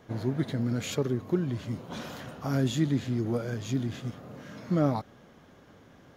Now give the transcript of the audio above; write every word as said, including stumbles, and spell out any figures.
أعوذ بك من الشر كله عاجله وآجله ما